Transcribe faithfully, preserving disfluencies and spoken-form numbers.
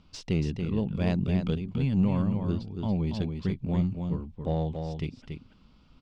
stated a little badly, but Leonora was always a great one for bald state.